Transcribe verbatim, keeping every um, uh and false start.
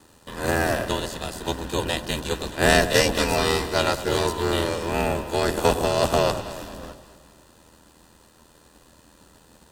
えー、どうですか、すごく今日ね、天気よく、えー、天気もいいからすごく、うん、好評。